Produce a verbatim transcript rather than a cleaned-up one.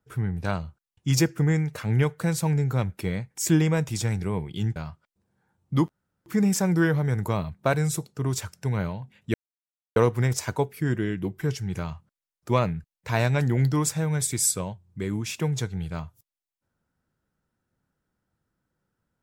제품입니다. 이 제품은 강력한 성능과 함께 슬림한 디자인으로 인기다. 높은 해상도의 화면과 빠른 속도로 작동하여 여러분의 작업 효율을 높여줍니다. 또한 다양한 용도로 사용할 수 있어 매우 실용적입니다.